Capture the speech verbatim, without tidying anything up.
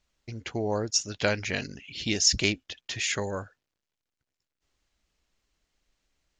Heading towards the dungeon, he escaped to shore.